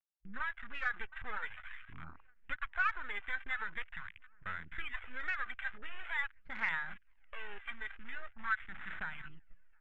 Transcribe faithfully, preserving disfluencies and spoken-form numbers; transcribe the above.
But we are victorious. But the problem is there's never victory. Right. See, remember, because we have to have, a, in this new Marxist society,